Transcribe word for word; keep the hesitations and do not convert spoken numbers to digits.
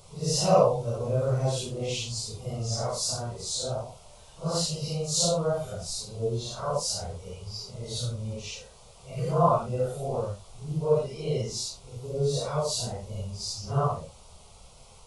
It is held that whatever has relations to things outside itself must contain some reference to those outside things in its own nature, and cannot, therefore, be what it is if those outside things deny it.